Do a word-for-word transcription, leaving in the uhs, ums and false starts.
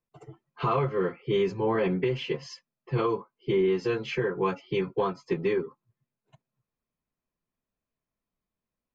However, he is more ambitious, though he is unsure what he wants to do.